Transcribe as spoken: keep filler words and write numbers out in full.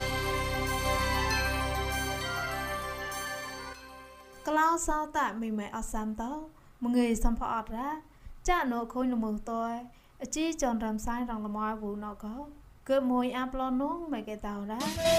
กล่าวสาวแต่ไม่ไม่อาสันเต้ามึงเงยสัมผัสระจ้าโนคุยหนุ่มตัวจีจอนรำไส้รองละมอยบูนอก็เกิดมวยอัปลอนุ่งไม่แก่เต่าระ